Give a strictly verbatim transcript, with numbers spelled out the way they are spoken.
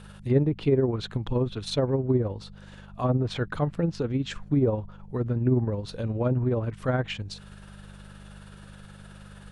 The indicator was composed of several wheels. On the circumference of each wheel were the numerals, and one wheel had fractions.